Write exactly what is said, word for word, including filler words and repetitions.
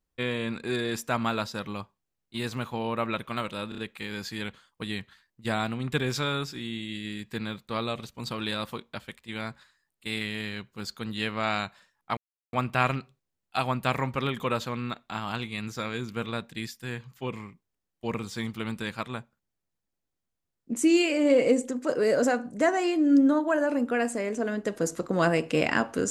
eh, eh, está mal hacerlo. Y es mejor hablar con la verdad de que decir, oye, ya no me interesas y tener toda la responsabilidad afo- afectiva que pues conlleva aguantar, aguantar romperle el corazón a alguien, ¿sabes? Verla triste por, por simplemente dejarla. Sí, eh, este, pu- eh, o sea, ya de ahí no guardar rencor hacia él, solamente pues fue como de que, ah, pues